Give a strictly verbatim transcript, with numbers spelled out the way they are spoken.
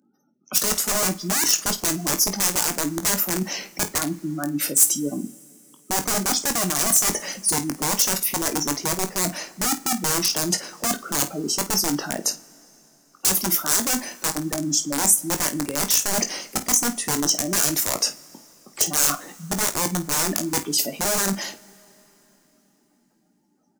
Statt Energie spricht man heutzutage aber lieber von Gedanken manifestieren. Martin Wächter der Mindset sowie Botschaft vieler Esoteriker winken Wohlstand und körperliche Gesundheit. Auf die Frage, warum denn nicht längst jeder in Geld schwimmt, gibt es natürlich eine Antwort. Klar, Wiedererden wollen angeblich verhindern,